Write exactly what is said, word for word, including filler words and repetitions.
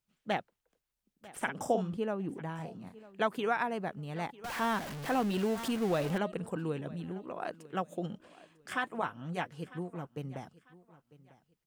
แบบสังคมที่เราอยู่ได้เงี้ยเราคิดว่าอะไรแบบนี้แหละถ้าถ้าเรามีลูกที่รวยถ้าเราเป็นคนรวยแล้วมีลูกเราเราคงคาดหวังอยากเห็นลูกเราเป็นแบบ